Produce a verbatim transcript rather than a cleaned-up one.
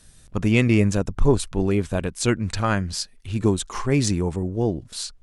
But the Indians at the post believe that at certain times he goes crazy over wolves.